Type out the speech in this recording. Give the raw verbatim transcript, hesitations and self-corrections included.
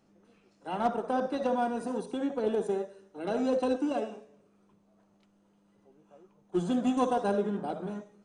राणा प्रताप के जमाने से, उसके भी पहले से लड़ाइयां चलती आई। कुछ दिन ठीक होता था, लेकिन बाद में